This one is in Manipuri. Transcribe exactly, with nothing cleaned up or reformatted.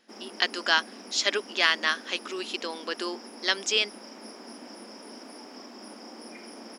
ꯑꯗꯨꯒ ꯁꯔꯨꯛ ꯌꯥꯅ ꯍꯩꯀ꯭ꯔꯨ ꯍꯤꯗꯣꯡꯕꯗꯨ ꯂꯝꯖꯦꯟ